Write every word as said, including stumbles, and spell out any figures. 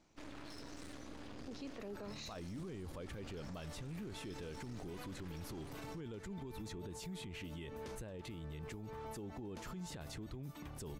百余位怀揣着满腔热血的中国足球名宿，为了中国足球的青训事业，在这一年中走过春夏秋冬，走